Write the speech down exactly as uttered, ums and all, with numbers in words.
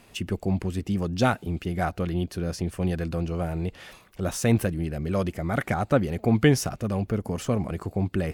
principio compositivo già impiegato all'inizio della sinfonia del Don Giovanni. L'assenza di unità melodica marcata viene compensata da un percorso armonico complesso